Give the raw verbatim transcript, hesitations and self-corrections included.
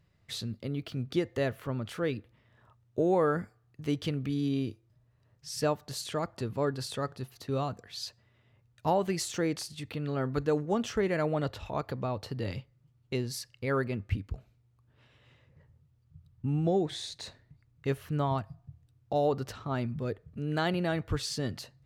and, and you can get that from a trait. Or they can be self-destructive or destructive to others. All these traits that you can learn, but the one trait that I want to talk about today is arrogant people. Most, if not all the time, but ninety-nine percent